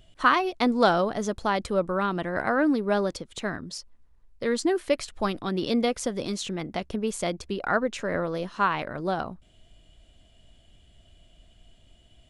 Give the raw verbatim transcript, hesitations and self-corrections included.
High and low, as applied to a barometer, are only relative terms. There is no fixed point on the index of the instrument that can be said to be arbitrarily high or low.